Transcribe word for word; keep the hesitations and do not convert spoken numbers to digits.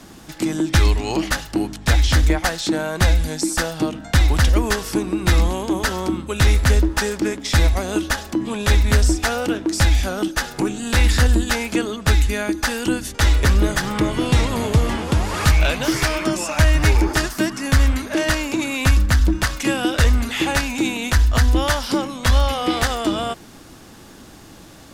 الكل تروح وبتعشق عشانه السهر وتعوف النوم، واللي يكذبك شعر واللي بيسحرك سحر، واللي يخلي قلبك يعترف انه مغروم. انا خلاص عيني اكتفت من اي كائن حي. الله الله